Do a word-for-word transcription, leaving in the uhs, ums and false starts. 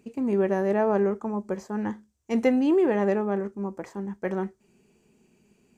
que mi verdadero valor como persona. Entendí mi verdadero valor como persona, perdón.